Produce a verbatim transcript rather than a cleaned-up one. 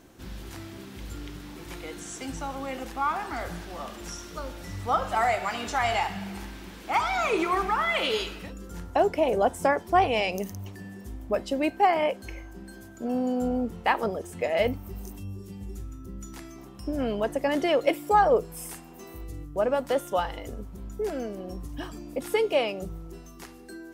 You think it sinks all the way to the bottom or it floats? Floats. Floats? All right, why don't you try it out? Hey, you were right. Okay, let's start playing. What should we pick? Mm, that one looks good. Hmm, what's it gonna do? It floats. What about this one? Hmm, it's sinking.